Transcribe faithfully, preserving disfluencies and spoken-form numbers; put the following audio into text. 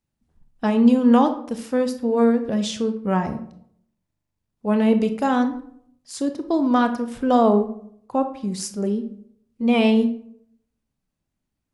I knew not the first word I should write. When I began, suitable matter flowed copiously, nay,